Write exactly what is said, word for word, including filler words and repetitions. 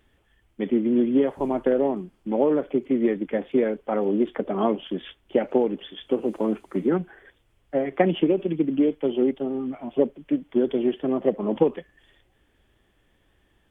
με τη δημιουργία χωματερών, με όλη αυτή τη διαδικασία παραγωγής, κατανάλωσης και απόρριψης τόσο πολλών σκουπιδιών, ε, κάνει χειρότερη και την ποιότητα ζωής των ανθρώπων. Οπότε,